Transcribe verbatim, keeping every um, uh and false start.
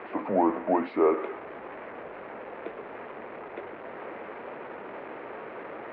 Before, the boy said.